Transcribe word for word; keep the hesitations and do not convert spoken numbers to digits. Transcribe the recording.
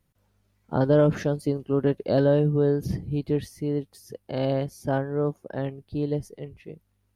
Other options included alloy wheels, heated seats, a sunroof and keyless entry.